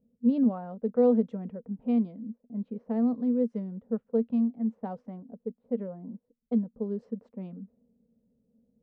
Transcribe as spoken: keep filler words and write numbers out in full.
Meanwhile, the girl had joined her companions, and she silently resumed her flicking and sousing of the chitterlings in the pellucid stream.